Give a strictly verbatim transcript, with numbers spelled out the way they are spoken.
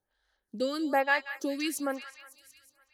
दोन बॅगां चोवीस मंत्रा